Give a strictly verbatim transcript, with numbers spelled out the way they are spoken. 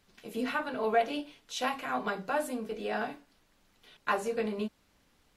If you haven't already, check out my buzzing video, as you're going to need